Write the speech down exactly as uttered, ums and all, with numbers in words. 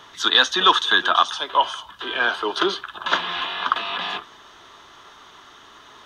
Zuerst die Luftfilter ab.